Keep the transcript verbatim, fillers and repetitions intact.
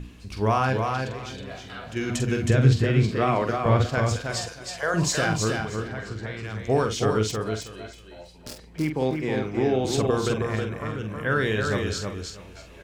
drive, drive due to the devastating drought across Texas. Aaron Stafford, Texas A and M Forest Service, people in rural, suburban, and urban areas of this